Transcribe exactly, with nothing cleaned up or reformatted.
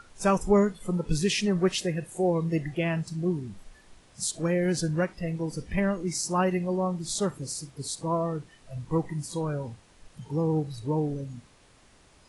Southward, from the position in which they had formed, they began to move, the squares and rectangles apparently sliding along the surface of the scarred and broken soil, the globes rolling.